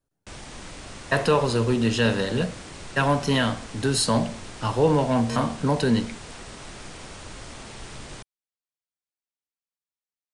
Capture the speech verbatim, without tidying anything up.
quatorze rue de Javel, quarante et un, deux cents à Romorantin-Lanthenay